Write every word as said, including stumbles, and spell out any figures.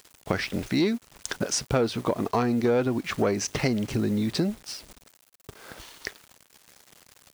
Question for you. Let's suppose we've got an iron girder which weighs ten kilonewtons.